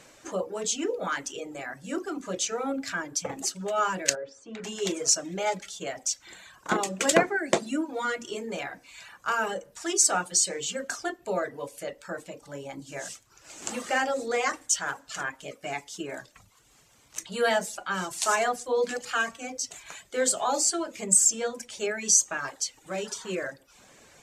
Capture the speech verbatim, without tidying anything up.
put what you want in there. You can put your own contents, water, C Ds, a med kit, uh, whatever you want in there. Uh, police officers, your clipboard will fit perfectly in here. You've got a laptop pocket back here. You have a file folder pocket. There's also a concealed carry spot right here.